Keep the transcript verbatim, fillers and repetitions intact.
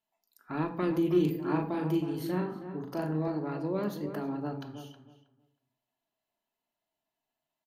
Ahapaldirik ahapaldi gisa, urtaroak badoaz eta badatoz.